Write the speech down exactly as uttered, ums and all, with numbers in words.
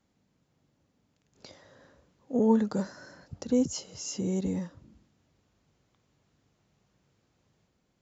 ольга третья серия